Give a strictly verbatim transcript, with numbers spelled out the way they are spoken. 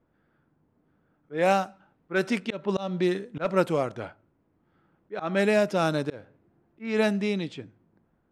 veya pratik yapılan bir laboratuvarda, bir ameliyathanede iğrendiğin için,